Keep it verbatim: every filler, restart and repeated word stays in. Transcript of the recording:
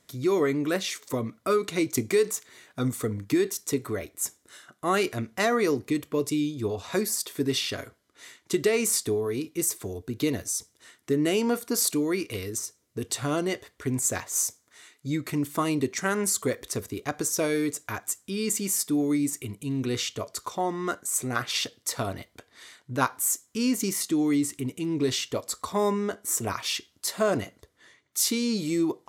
your English from okay to good and from good to great. I am Ariel Goodbody, your host for this show. Today's story is for beginners. The name of the story is The Turnip Princess. You can find a transcript of the episode at easystoriesinenglish.com slash turnip. That's easystoriesinenglish.com slash turnip. T U